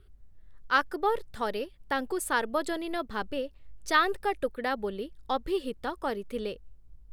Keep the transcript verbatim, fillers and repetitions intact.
ଆକବର ଥରେ ତାଙ୍କୁ ସାର୍ବଜନୀନ ଭାବେ 'ଚାନ୍ଦ୍ କା ଟୁକ୍‌ଡ଼ା' ବୋଲି ଅଭିହିତ କରିଥିଲେ ।